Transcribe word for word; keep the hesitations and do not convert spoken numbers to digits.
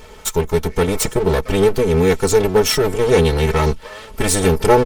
Поскольку эта политика была принята, и мы оказали большое влияние на Иран, президент Трамп